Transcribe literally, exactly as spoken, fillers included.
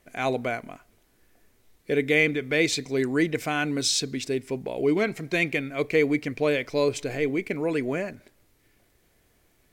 Alabama, at a game that basically redefined Mississippi State football. We went from thinking, okay, we can play it close, to, hey, we can really win.